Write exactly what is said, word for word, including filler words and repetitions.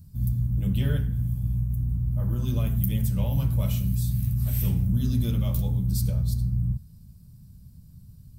You know, Garrett, I really like you've answered all my questions. I feel really good about what we've discussed.